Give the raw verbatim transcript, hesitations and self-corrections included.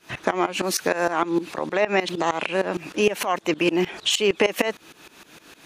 că am ajuns că am probleme, dar e foarte bine. Și pe fet